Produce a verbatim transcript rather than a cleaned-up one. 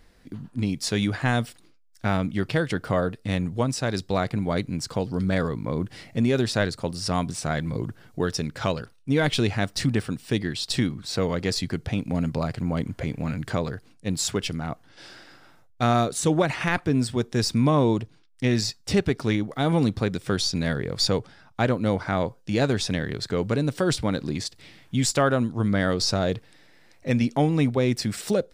neat. So you have um, your character card, and one side is black and white, and it's called Romero mode, and the other side is called Zombicide mode, where it's in color. And you actually have two different figures too, so I guess you could paint one in black and white and paint one in color and switch them out. Uh, so what happens with this mode is typically, I've only played the first scenario, so I don't know how the other scenarios go, but in the first one at least, you start on Romero's side, and the only way to flip